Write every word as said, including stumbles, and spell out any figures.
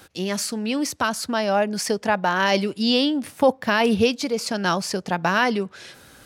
em assumir um espaço maior no seu trabalho e em focar e redirecionar o seu trabalho